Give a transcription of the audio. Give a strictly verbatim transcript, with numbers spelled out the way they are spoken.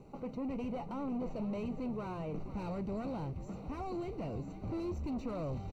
Opportunity to own this amazing ride. Power door locks, power windows, cruise control.